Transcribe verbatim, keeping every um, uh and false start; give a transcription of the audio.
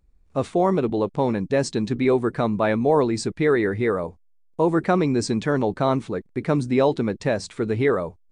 A formidable opponent destined to be overcome by a morally superior hero. Overcoming this internal conflict becomes the ultimate test for the hero.